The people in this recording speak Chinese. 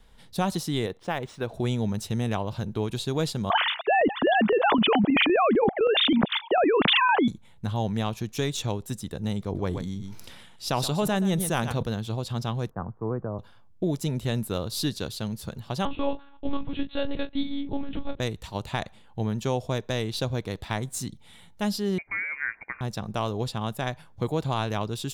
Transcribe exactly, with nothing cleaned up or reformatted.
所以它其实也再一次的呼应我们前面聊了很多，就是为什么然后我们要去追求自己的那个唯一。小时候在念自然课本的时候，常常会讲所谓的物竞天择，适者生存，好像说我们不去争那个第一，我们就会被淘汰，我们就会被社会给排挤。但是还讲到的，我想要再回过头来聊的是